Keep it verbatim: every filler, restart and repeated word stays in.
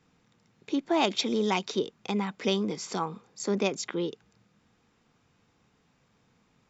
people actually like IT and are playing the song so that's great